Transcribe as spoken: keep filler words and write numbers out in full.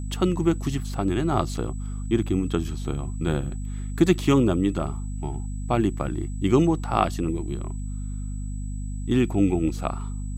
천구백구십사 년에 나왔어요. 이렇게 문자 주셨어요. 네, 그때 기억납니다. 어, 빨리빨리. 이건 뭐 다 아시는 거고요. 천사